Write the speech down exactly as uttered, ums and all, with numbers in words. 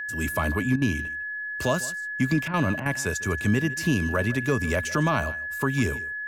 easily find what you need. Plus, you can count on access to a committed team ready to go the extra mile for you.